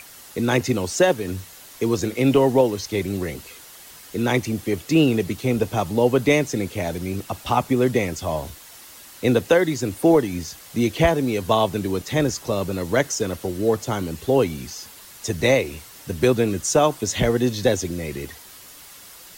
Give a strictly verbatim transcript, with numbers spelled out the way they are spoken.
In nineteen oh seven, it was an indoor roller skating rink. In nineteen fifteen, it became the Pavlova Dancing Academy, a popular dance hall. In the thirties and forties, the academy evolved into a tennis club and a rec center for wartime employees. Today, the building itself is heritage designated.